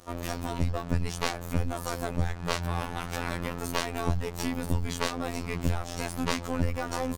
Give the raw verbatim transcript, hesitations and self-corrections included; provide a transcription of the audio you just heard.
Apfelmann lieber bin ich Bergflender, sagt ein Wack-Rapper. Ach, keiner gibt es keine Adjektive, so wie Schwärmer hingeklatscht. Lässt du die Kollegen ein,